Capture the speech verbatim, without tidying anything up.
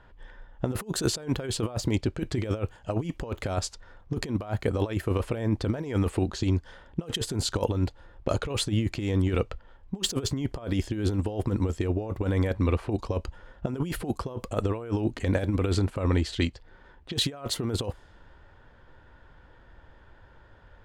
And the folks at Soundhouse have asked me to put together a wee podcast looking back at the life of a friend to many on the folk scene, not just in Scotland, but across the U K and Europe. Most of us knew Paddy through his involvement with the award-winning Edinburgh Folk Club and the Wee Folk Club at the Royal Oak in Edinburgh's Infirmary Street, just yards from his office.